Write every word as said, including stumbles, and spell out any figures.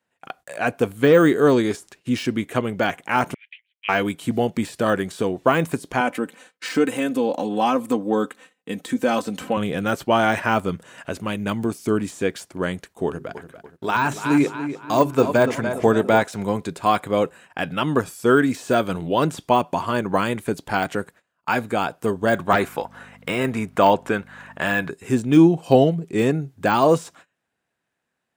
At the very earliest, he should be coming back after the bye week. He won't be starting. So Ryan Fitzpatrick should handle a lot of the work in two thousand twenty, and that's why I have him as my number thirty-sixth ranked quarterback. Lastly, Lastly of the of veteran the quarterbacks I'm going to talk about, at number thirty-seven, one spot behind Ryan Fitzpatrick, I've got the Red Rifle, Andy Dalton, and his new home in Dallas